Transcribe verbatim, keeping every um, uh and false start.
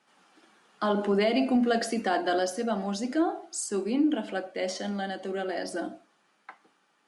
El poder i complexitat de la seva música sovint reflecteixen la naturalesa.